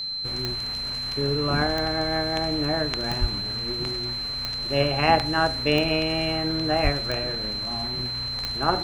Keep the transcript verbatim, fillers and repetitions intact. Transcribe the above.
to learn their grammar. They had not been there very long, not